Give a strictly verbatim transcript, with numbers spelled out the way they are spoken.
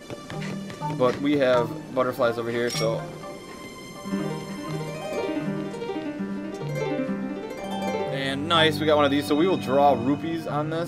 But we have butterflies over here, so... And nice, we got one of these, so we will draw rupees on this.